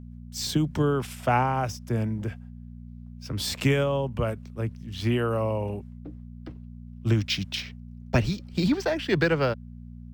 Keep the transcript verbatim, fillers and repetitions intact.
super fast and some skill, but like zero Lucic. But he he was actually a bit of a